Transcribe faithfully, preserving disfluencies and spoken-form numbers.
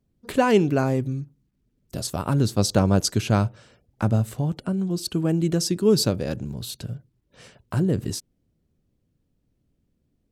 klein bleiben. Das war alles, was damals geschah, aber fortan wusste Wendy, dass sie größer werden musste. Alle wissen,